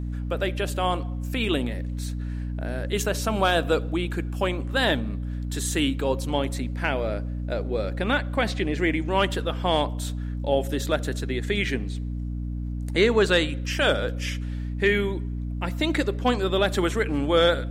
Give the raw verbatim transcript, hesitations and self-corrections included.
but they just aren't feeling it? Uh, is there somewhere that we could point them to see God's mighty power at work? And that question is really right at the heart of this letter to the Ephesians. Here was a church who, I think at the point that the letter was written, were